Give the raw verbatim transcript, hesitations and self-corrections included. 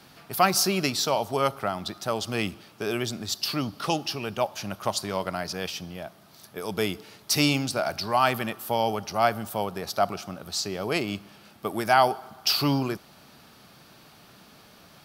If I see these sort of workarounds, it tells me that there isn't this true cultural adoption across the organisation yet. It'll be teams that are driving it forward, driving forward the establishment of a C O E, but without truly